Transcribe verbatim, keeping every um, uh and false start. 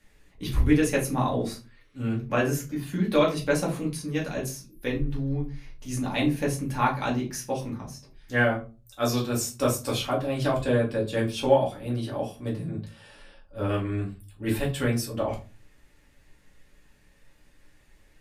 ich probiere das jetzt mal aus. Mhm. Weil das Gefühl deutlich besser funktioniert, als wenn du diesen einen festen Tag alle x Wochen hast. Ja, also das, das, das schreibt eigentlich auch der, der James Shore auch ähnlich, auch mit den ähm, Refactorings und auch